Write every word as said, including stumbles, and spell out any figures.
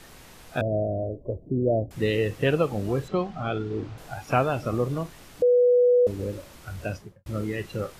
uh, costillas de cerdo con hueso al, asadas al horno. Bueno, fantásticas. No había hecho